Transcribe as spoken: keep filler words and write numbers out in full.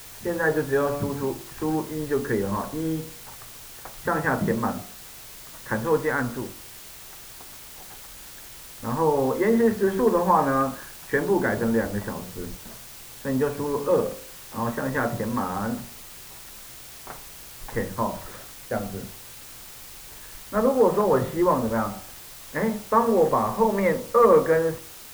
现在就只要输出输入一就可以了哈，一向下填满 ，Ctrl 键按住。然后延时时数的话呢，全部改成两个小时，那你就输入二，然后向下填满 ，OK 哈，这样子。那如果说我希望怎么样？哎，帮我把后面二跟